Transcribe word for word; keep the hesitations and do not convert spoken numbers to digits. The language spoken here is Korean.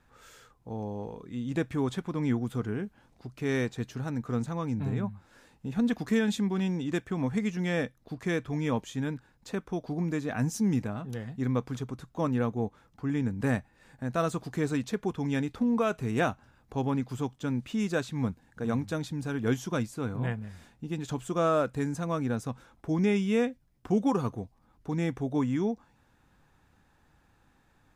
어, 이, 이 대표 체포동의 요구서를 국회에 제출한 그런 상황인데요. 음. 현재 국회의원 신분인 이 대표 뭐 회기 중에 국회 동의 없이는 체포 구금되지 않습니다. 네. 이른바 불체포 특권이라고 불리는데 따라서 국회에서 이 체포 동의안이 통과돼야 법원이 구속 전 피의자 신문, 그러니까 영장 심사를 열 수가 있어요. 네네. 이게 이제 접수가 된 상황이라서 본회의에 보고를 하고 본회의 보고 이후